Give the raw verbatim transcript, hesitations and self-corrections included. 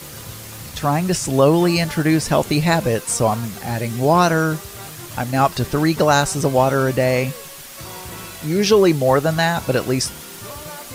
trying to slowly introduce healthy habits. So I'm adding water. I'm now up to three glasses of water a day. Usually more than that, but at least